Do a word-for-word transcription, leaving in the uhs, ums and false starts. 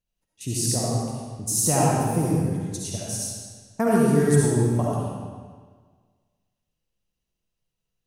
She scoffed and stabbed a finger into his chest. How many years were we fucking?